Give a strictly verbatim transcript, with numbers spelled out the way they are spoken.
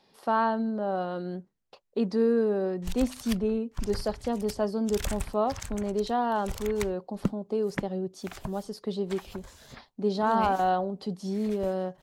femme, hem et de, heu, décider de sortir de sa zone de confort, on est déjà un peu, heu, confronté aux stéréotypes. Moi, c'est ce que j'ai vécu. Ouais. Déjà, heu, on te dit, heu